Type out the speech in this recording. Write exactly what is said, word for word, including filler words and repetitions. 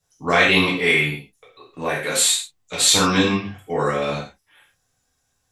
writing a like a, s- a sermon or a